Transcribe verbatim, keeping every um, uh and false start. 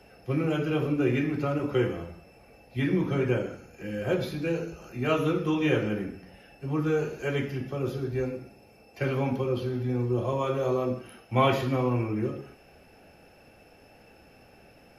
Bunun etrafında yirmi tane köy var. yirmi köyde e, hepsi de yazları dolu yerlerin. E, burada elektrik parası ödeyen, telefon parası ödeyen oluyor, havale alan, maaşını alan oluyor.